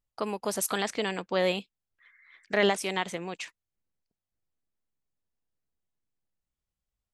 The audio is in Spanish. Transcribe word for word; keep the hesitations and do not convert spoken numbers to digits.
como cosas con las que uno no puede relacionarse mucho.